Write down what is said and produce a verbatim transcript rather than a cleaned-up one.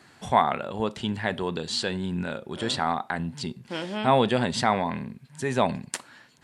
话了，或听太多的声音了，我就想要安静。嗯、然后我就很向往这种